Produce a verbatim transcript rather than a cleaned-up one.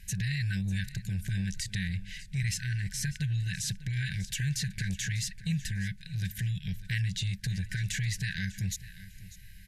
Today, now we have to confirm it today, it is unacceptable that supply of transit countries interrupt the flow of energy to the countries that are concerned.